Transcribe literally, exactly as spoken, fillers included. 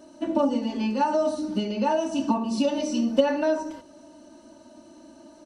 de delegados, delegadas y comisiones internas